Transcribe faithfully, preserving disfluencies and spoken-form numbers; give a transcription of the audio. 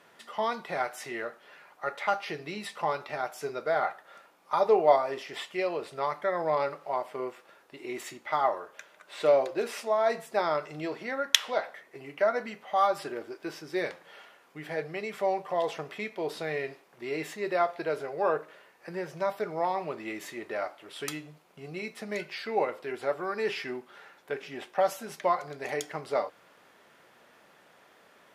Contacts here are touching these contacts in the back. Otherwise, your scale is not going to run off of the A C power. So this slides down and you'll hear it click, and you've got to be positive that this is in. We've had many phone calls from people saying the A C adapter doesn't work, and there's nothing wrong with the A C adapter. So you, you need to make sure, if there's ever an issue, that you just press this button and the head comes out.